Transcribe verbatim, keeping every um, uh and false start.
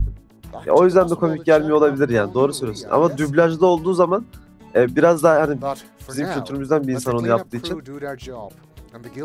Ya, o yüzden de komik gelmiyor olabilir yani. Doğru söylüyorsun. Ama dublajda olduğu zaman e, biraz daha hani bizim kültürümüzden bir insan onu yaptığı için